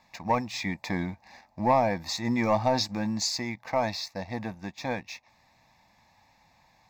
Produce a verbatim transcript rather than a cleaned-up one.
wants you to. Wives, in your husbands, see Christ, the head of the church.